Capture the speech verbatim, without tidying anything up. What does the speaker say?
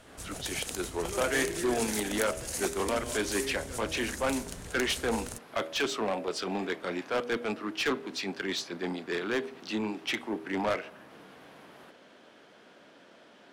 Construcție și dezvoltare de un miliard de dolari pe zece ani. Cu acești bani creștem accesul la învățământ de calitate pentru cel puțin trei sute de mii de elevi din ciclul primar